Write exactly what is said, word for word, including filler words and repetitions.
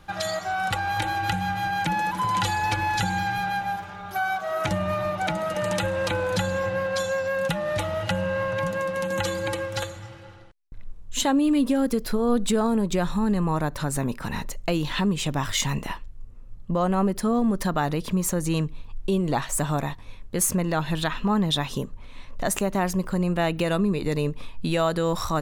شمیم یاد تو جان و جهان ما را تازه می کند ای همیشه بخشنده. با نام تو متبرک می سازیم این لحظه ها را. بسم الله الرحمن الرحیم. تسلیت عرض می کنیم و گرامی می داریم یاد و خاطر